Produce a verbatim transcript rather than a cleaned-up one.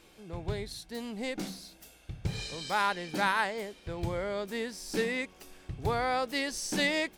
No wasting hips, body's right. The world is sick, world is sick.